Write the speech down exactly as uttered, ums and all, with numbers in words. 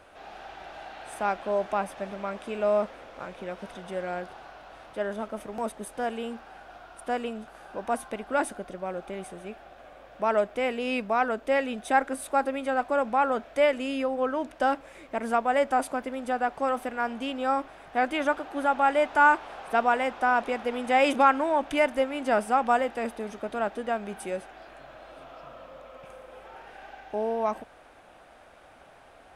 Sacco, pas pentru Manchilo. Manchilo către Gerrard. Gerrard joacă frumos cu Sterling. Sterling, o pasă periculoasă către Balotelli, să zic. Balotelli, Balotelli încearcă să scoată mingea de acolo. Balotelli, e o luptă. Iar Zabaleta scoate mingea de acolo. Fernandinho. Fernandinho joacă cu Zabaleta. Zabaleta pierde mingea aici. Ba nu, pierde mingea. Zabaleta este un jucător atât de ambițios. O, acum...